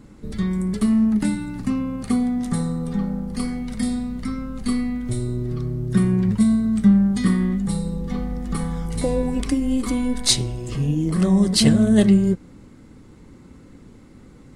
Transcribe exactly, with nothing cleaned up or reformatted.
Ой, ты, девчино, чари.